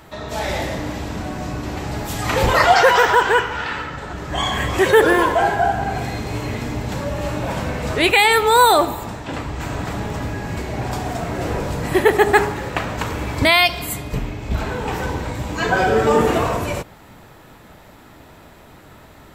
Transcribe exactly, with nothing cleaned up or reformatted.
We can move. Next.